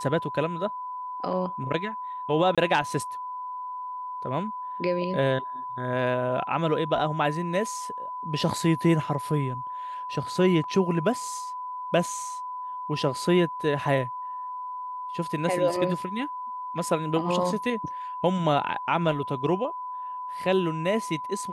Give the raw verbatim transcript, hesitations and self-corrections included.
ثبات والكلام ده، اه مراجع. هو بقى بيراجع على السيستم. تمام. جميل. آه آه عملوا ايه بقى؟ هم عايزين ناس بشخصيتين حرفيا، شخصية شغل بس بس وشخصية حياة. شفت الناس حلو قوي. الاسكيزوفرينيا مثلا بيبقوا اه شخصيتين. هم ع- عملوا تجربة، خلوا الناس يتقسموا